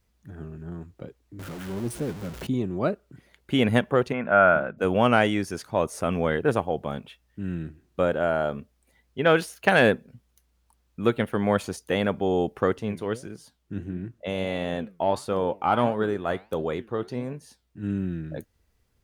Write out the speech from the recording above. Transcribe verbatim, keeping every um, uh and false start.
I don't know, but but what was it? The pea and what? Pea and hemp protein? Uh, the one I use is called Sunwarrior. There's a whole bunch. Mm. But, um, you know, just kinda looking for more sustainable protein sources. Mhm. And, also, I don't really like the whey proteins. Mm. Like